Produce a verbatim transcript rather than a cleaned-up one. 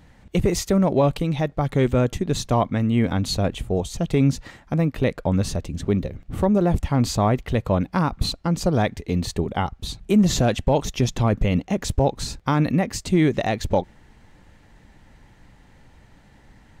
If it's still not working, head back over to the Start menu and search for Settings, and then click on the Settings window. From the left hand side, click on Apps and select Installed Apps. In the search box, just type in Xbox, and next to the Xbox